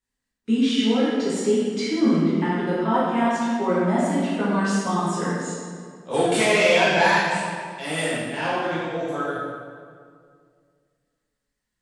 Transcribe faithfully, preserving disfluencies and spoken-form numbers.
Be sure to stay tuned after the podcast for a message from our sponsors. Okay, I'm back, and now we're going to go over